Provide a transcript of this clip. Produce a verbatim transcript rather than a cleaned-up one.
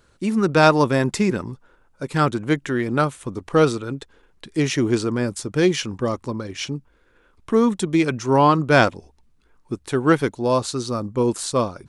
Even the Battle of Antietam accounted victory enough for the President to issue his Emancipation Proclamation, proved to be a drawn battle, with terrific losses on both sides.